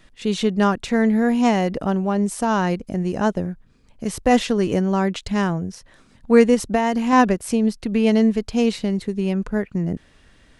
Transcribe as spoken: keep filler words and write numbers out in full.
She should not turn her head on one side and the other, especially in large towns, where this bad habit seems to be an invitation to the impertinent.